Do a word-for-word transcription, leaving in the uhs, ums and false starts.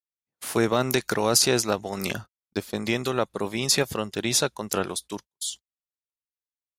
Fue ban de Croacia-Eslavonia, defendiendo la provincia fronteriza contra los turcos.